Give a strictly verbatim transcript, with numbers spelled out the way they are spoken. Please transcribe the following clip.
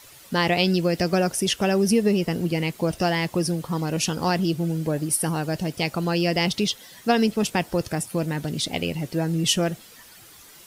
Mára ennyi volt a Galaxis Kalauz, jövő héten ugyanekkor találkozunk, hamarosan archívumunkból visszahallgathatják a mai adást is, valamint most már podcast formában is elérhető a műsor.